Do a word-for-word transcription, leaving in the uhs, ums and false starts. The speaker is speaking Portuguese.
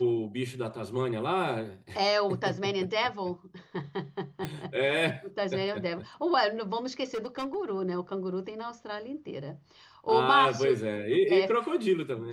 o bicho da Tasmânia lá. É, o Tasmanian Devil. É. O Tasmanian Devil. Ué, não vamos esquecer do canguru, né? O canguru tem na Austrália inteira. Ô, ah, Márcio, pois é. E, é... e crocodilo também.